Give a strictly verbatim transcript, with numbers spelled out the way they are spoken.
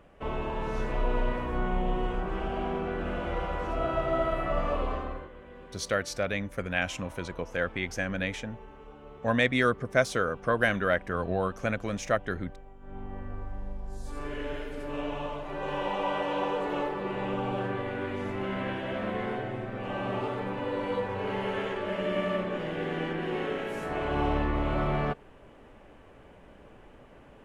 To start studying for the National Physical Therapy Examination? Or maybe you're a professor, a program director, or clinical instructor who